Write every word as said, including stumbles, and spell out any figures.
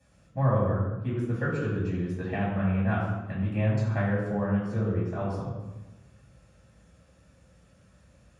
Moreover, he was the first of the Jews that had money enough, and began to hire foreign auxiliaries also.